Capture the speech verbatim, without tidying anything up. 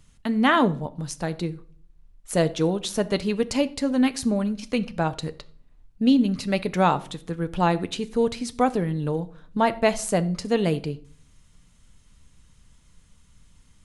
"And now what must I do?" Sir George said that he would take till the next morning to think about it, meaning to make a draft of the reply which he thought his brother-in-law might best send to the lady.